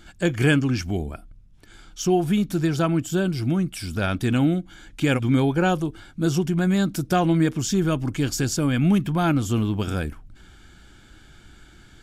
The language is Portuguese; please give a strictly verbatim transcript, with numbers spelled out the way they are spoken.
a Grande Lisboa. Sou ouvinte desde há muitos anos, muitos da Antena um, que era do meu agrado, mas ultimamente tal não me é possível porque a recepção é muito má na zona do Barreiro.